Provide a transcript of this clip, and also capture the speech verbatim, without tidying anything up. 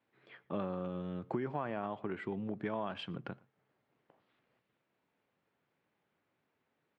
呃规划呀，或者说目标啊什么的。